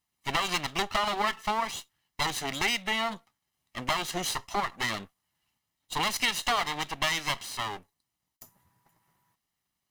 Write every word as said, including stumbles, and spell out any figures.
for those in the blue-collar workforce, those who lead them, and those who support them. So let's get started with today's episode.